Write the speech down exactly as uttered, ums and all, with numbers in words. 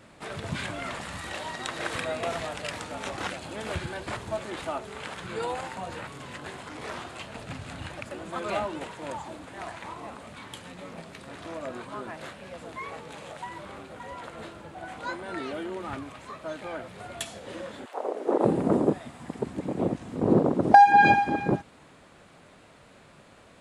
Joo. Se meni jo junaan nyt, tai toi.